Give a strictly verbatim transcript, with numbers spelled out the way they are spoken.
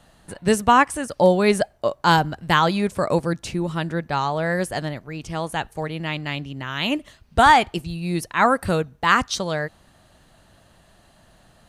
This box is always um, valued for over two hundred dollars, and then it retails at forty-nine ninety-nine. But if you use our code BACHELOR,